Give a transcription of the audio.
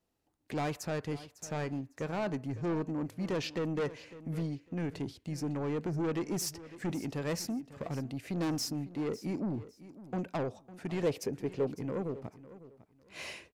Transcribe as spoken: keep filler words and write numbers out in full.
Gleichzeitig zeigen gerade die Hürden und Widerstände, wie nötig diese neue Behörde ist für die Interessen, vor allem die Finanzen der E U und auch für die Rechtsentwicklung in Europa.